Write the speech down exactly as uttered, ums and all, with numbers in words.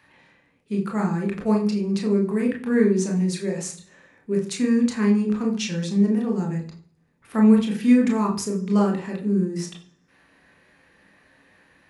he cried, pointing to a great bruise on his wrist with two tiny punctures in the middle of it, from which a few drops of blood had oozed.